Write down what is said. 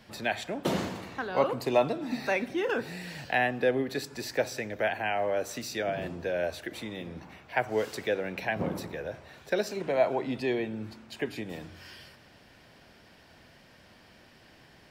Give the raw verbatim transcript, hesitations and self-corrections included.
International. Hello. Welcome to London. Thank you. And uh, we were just discussing about how uh, C C I and uh, Scripps Union have worked together and can work together. Tell us a little bit about what you do in Scripps Union.